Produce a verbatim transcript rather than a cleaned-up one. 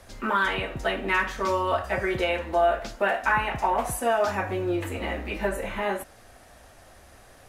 my like natural everyday look, but I also have been using it because it has